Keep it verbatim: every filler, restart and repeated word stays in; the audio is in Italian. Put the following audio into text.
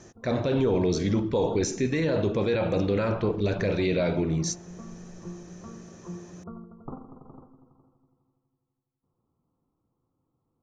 Campagnolo sviluppò quest'idea dopo aver abbandonato la carriera agonistica.